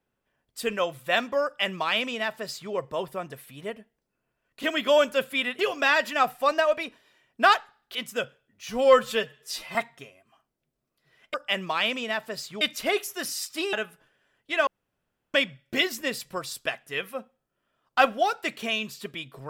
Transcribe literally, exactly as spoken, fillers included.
to November and Miami and F S U are both undefeated? Can we go undefeated? Can you imagine how fun that would be? Not into the Georgia Tech game. And Miami and F S U. It takes the steam out of, you know, from a business perspective. I want the Canes to be great.